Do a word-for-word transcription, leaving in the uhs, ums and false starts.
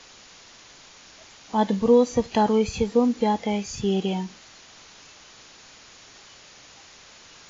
Отбросы второй сезон, пятая серия.